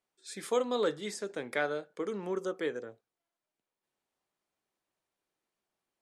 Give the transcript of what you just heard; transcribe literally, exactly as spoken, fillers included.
S'hi forma la lliça tancada per un mur de pedra.